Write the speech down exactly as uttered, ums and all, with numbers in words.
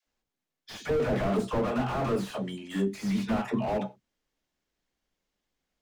Später gab es dort eine Adelsfamilie, die sich nach dem Ort